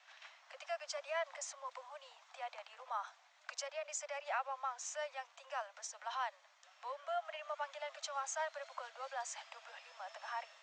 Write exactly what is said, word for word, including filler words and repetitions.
Ketika kejadian, kesemua penghuni tiada di rumah. Kejadian disedari abang mangsa yang tinggal bersebelahan. Bomba menerima panggilan kecewasan pada pukul dua belas dua puluh lima tengah hari.